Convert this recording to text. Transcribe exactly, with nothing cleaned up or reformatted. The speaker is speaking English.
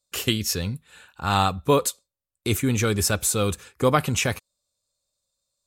Keating. Uh, but if you enjoyed this episode, go back and check